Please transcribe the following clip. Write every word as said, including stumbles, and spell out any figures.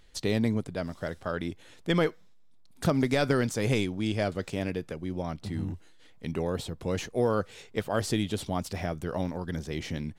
standing with the Democratic Party. They might come together and say, hey, we have a candidate that we want to mm-hmm. endorse or push. Or if our city just wants to have their own organization,